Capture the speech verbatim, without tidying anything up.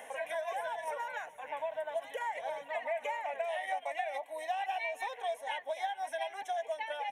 A favor de la ¿Por qué? ¿Por qué? Cuidar a nosotros, apoyarnos en la lucha de contra